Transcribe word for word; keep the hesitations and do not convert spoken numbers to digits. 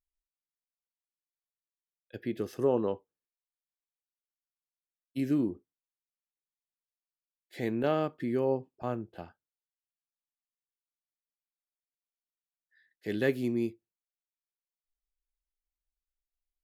επί το θρόνο ιδού και να πιω πάντα. Και λέγει μη,